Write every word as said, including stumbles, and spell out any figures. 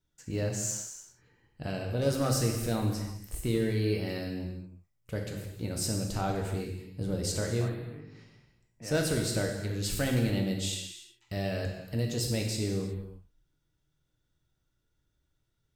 Yes. Uh, but it was mostly filmed theory and director, you know, cinematography is where they start you. Yeah. So that's where you start. You're just framing an image, uh, and it just makes you